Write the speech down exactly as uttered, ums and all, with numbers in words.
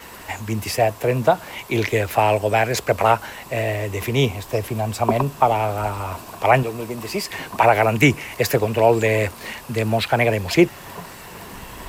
vint-i-set trenta, i el que fa el govern és preparar, eh, definir este finançament per a, per l'any dos mil vint-i-sis per a garantir este control de, de mosca negra i mosquit.